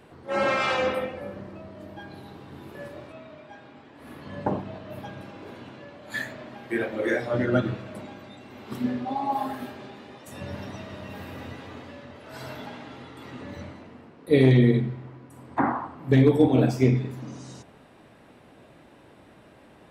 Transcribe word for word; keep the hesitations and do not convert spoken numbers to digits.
Tidak boleh hamil lagi. Eh, vengo como a las siete.